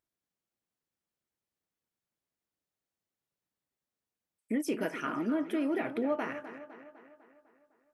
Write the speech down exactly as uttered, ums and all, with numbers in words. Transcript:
十几克糖呢，这有点多吧？